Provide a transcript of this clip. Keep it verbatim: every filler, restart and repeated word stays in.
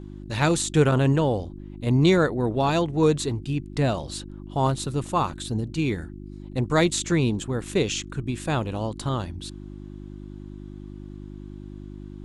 The house stood on a knoll, and near it were wild woods and deep dells, haunts of the fox and the deer, and bright streams where fish could be found at all times.